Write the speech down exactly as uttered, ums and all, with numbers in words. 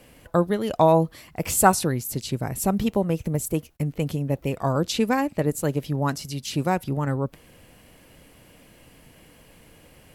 are really all accessories to tshuva. Some people make the mistake in thinking that they are tshuva, that it's like if you want to do tshuva, if you want to repent,